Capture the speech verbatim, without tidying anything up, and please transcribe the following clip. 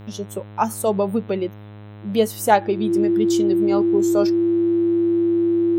ножицу особо выпалит без всякой видимой причины в мелкую сошку